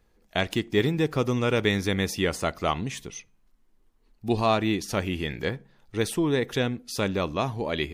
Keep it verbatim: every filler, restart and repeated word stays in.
Erkeklerin de kadınlara benzemesi yasaklanmıştır. Buhari sahihinde Resul-i Ekrem sallallahu aleyhi